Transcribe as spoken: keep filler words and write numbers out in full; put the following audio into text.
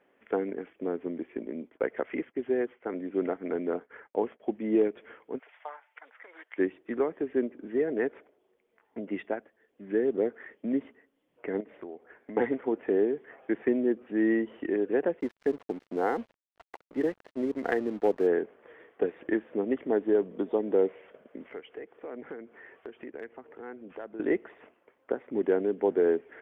dann erstmal so ein bisschen in zwei Cafés gesetzt, haben die so nacheinander ausprobiert und es war ganz gemütlich. Die Leute sind sehr nett und die Stadt selber nicht ganz so. Mein Hotel befindet sich äh, relativ zentrumsnah, direkt neben einem Bordell. Das ist noch nicht mal sehr besonders versteckt, sondern da steht einfach dran Double X, das moderne Bordell.